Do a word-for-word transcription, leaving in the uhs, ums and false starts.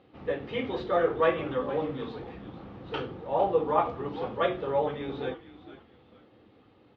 that people started writing their own music. So all the rock groups would write their own music.